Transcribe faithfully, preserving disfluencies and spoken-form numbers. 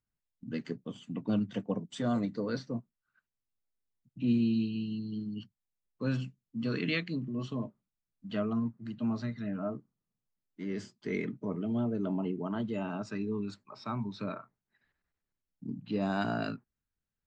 de que pues entre corrupción y todo esto. Y pues yo diría que incluso, ya hablando un poquito más en general, este, el problema de la marihuana ya se ha ido desplazando, o sea, ya